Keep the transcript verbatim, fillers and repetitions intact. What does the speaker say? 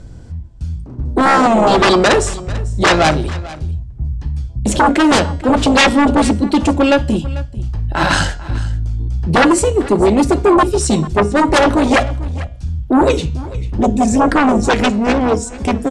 un nivel más y a darle. Es que no queda. ¿Cómo chingados rompo ese puto chocolate? Ah, ya decídete, güey, no está tan difícil. Pues ponte algo ya. Uy, veinticinco mensajes nuevos. ¿Qué